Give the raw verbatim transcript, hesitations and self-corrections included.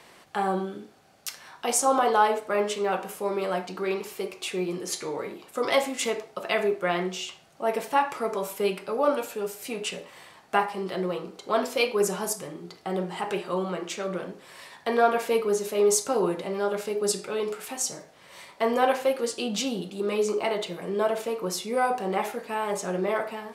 Um, I saw my life branching out before me like the green fig tree in the story. From every tip of every branch, like a fat purple fig, a wonderful future beckoned and winked. One fig was a husband and a happy home and children. Another fig was a famous poet, and another fig was a brilliant professor. And another fig was E G, the amazing editor, and another fig was Europe and Africa and South America.